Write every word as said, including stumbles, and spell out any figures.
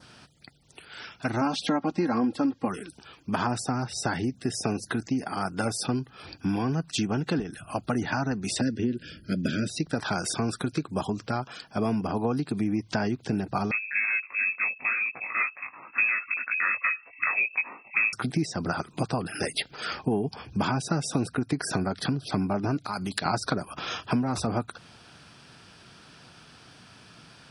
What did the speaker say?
राष्ट्रपति रामचंद्र पौडेल भाषा साहित्य संस्कृति आ दर्शन मानव जीवन के लेल अपरिहार्य विषय भेल भाषिक तथा सांस्कृतिक बहुलता एवं भौगोलिक विविधता युक्त नेपाल संस्कृति सब रहल बतौलन अछि। ओ भाषा सांस्कृतिक संरक्षण संवर्धन आ विकास करब हमरा सभक